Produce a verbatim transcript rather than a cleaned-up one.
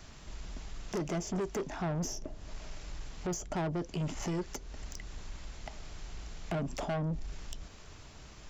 The desolated house was covered in filth and torn